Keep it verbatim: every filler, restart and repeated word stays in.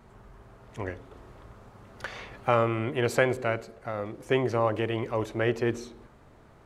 Okay. Um, in a sense that um, things are getting automated